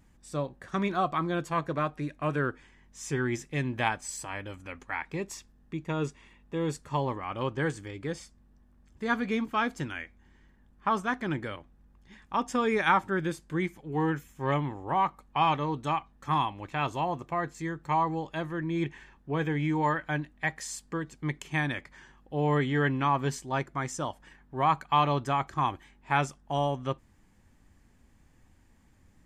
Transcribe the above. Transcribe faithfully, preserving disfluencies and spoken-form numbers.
So coming up, I'm going to talk about the other series in that side of the bracket, because there's Colorado, there's Vegas. They have a game five tonight. How's that going to go? I'll tell you after this brief word from rock auto dot com, which has all the parts your car will ever need, whether you are an expert mechanic or you're a novice like myself. rock auto dot com has all the